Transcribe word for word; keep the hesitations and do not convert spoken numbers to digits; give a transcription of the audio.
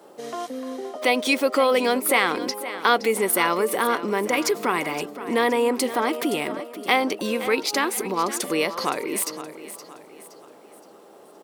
Thank you for calling On Sound. Our business hours are Monday to Friday, nine a.m. to five p.m, and you've reached us whilst we are closed.